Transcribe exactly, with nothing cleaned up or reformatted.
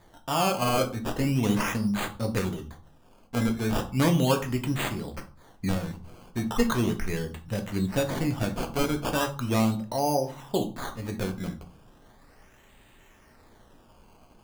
Are our insinuations abated? And if there's no more to be concealed? No. It quickly appeared that the infection had spread itself beyond all hope of abatement.